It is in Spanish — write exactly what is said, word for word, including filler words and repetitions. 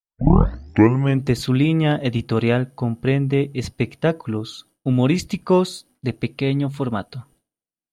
Actualmente su línea editorial comprende espectáculos humorísticos de pequeño formato.